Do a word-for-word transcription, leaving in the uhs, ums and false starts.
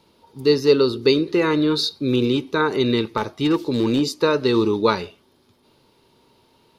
Desde los veinte años milita en el Partido Comunista de Uruguay.